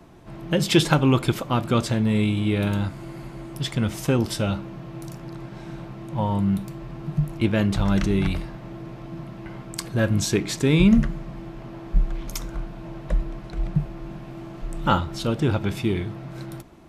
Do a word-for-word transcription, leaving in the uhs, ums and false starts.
Let's just have a look if I've got any, uh, just going to filter on event I D eleven sixteen. Ah, so I do have a few.